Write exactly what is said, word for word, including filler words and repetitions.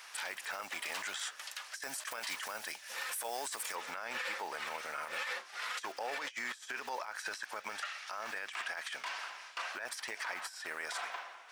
Tide can be dangerous. Since twenty twenty, falls have killed nine people in Northern Ireland. So always use suitable access equipment and edge protection. Let's take heights seriously.